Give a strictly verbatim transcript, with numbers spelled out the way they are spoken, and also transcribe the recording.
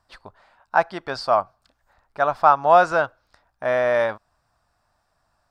Aqui, pessoal, aquela famosa é,